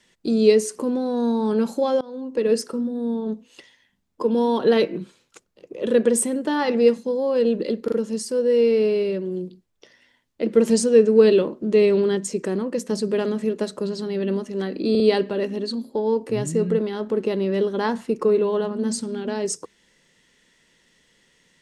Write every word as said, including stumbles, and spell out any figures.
Y es como, no he jugado aún, pero es como, como la, representa el videojuego el, el proceso de, el proceso de duelo de una chica, ¿no? Que está superando ciertas cosas a nivel emocional. Y al parecer es un juego que ha sido Mm, premiado porque a nivel gráfico y luego la banda sonora es